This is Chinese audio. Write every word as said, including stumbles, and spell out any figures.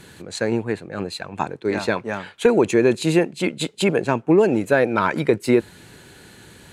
什么声音会什么样的想法的对象。Yeah, yeah. 所以我觉得基基基基本上，不论你在哪一个阶。